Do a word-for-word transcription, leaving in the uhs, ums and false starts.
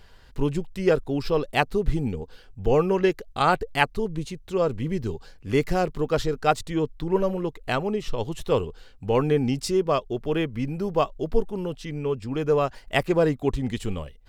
প্রযুক্তি আর কৌশল এত ভিন্ন, বর্ণলেখ আট এত বিচিত্র আর বিবিধ, লেখা আর প্রকাশের কাজটিও তুলনামূলক এমনই সহজতর, বর্ণের নীচে বা ওপরে বিন্দু বা ওপরকূর্ণ চিহ্ন জুড়ে দেওয়া একেবারেই কঠিন কিছু নয়